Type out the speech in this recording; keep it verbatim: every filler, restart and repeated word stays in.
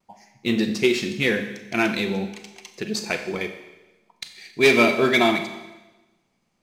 indentation here, and I'm able to just type away. We have an ergonomic